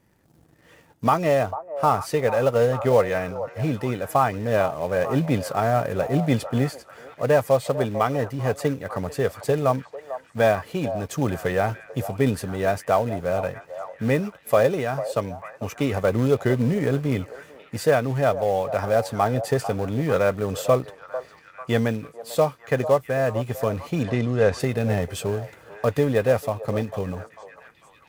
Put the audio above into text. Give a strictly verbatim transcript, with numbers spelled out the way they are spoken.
Mange af jer har sikkert allerede gjort jer en hel del erfaring med at være elbilsejer eller elbilsbilist, og derfor så vil mange af de her ting, jeg kommer til at fortælle om, være helt naturlige for jer i forbindelse med jeres daglige hverdag. Men for alle jer, som måske har været ude og købe en ny elbil, især nu her, hvor der har været så mange Tesla Model Y, der er blevet solgt, jamen så kan det godt være, at I kan få en hel del ud af at se den her episode, og det vil jeg derfor komme ind på nu.